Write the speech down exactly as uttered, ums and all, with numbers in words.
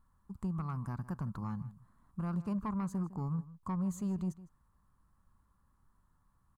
bukti melanggar ketentuan. Beralih ke informasi hukum, Komisi Yudisial